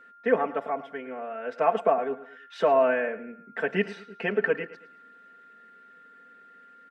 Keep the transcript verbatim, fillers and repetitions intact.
Det er jo ham, der fremtvinger straffesparket. Så øh, kredit, kæmpe kredit